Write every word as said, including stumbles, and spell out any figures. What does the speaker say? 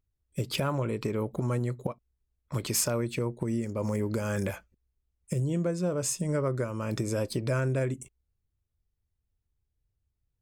ekyamuleetera okumanyikwa mu kisaawe ky'okuyimba mu Uganda. Ennyimba ze abasinga bagamba nti za kidandali.